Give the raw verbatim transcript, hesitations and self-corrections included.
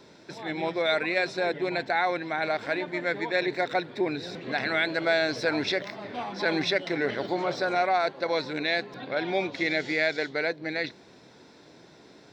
في موضوع الرئاسة دون تعاون مع الآخرين بما في ذلك قلب تونس. نحن عندما سنشكل سنشكل الحكومة سنرى التوازنات الممكنة في هذا البلد من أجل